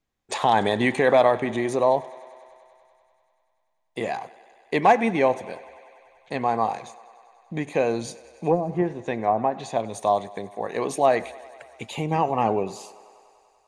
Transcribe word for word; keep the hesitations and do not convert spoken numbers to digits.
Time, man. Do you care about R P Gs at all? Yeah. It might be the ultimate in my mind because, well, here's the thing though. I might just have a nostalgic thing for it. It was like it came out when I was